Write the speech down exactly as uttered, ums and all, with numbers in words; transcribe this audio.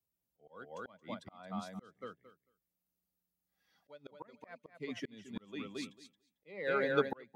or twenty times thirty. When the brake application is released, air in the brake